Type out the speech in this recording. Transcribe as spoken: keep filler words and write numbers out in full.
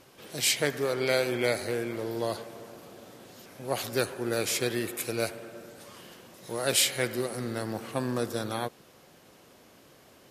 أشهد أن لا إله إلا الله وحده لا شريك له وأشهد أن محمدًا عبده